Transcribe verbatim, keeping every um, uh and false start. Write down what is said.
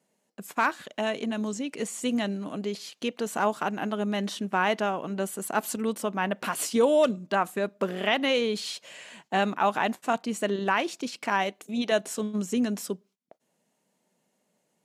Fach äh, in der Musik ist Singen und ich gebe das auch an andere Menschen weiter und das ist absolut so meine Passion. Dafür brenne ich. Ähm, auch einfach diese Leichtigkeit wieder zum Singen zu